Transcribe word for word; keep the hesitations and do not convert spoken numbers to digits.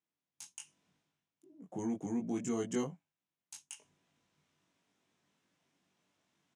Kurukuru bojú ọjọ́.